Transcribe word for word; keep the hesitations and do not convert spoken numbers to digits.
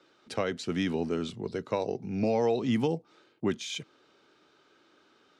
types of evil. There's what they call moral evil, which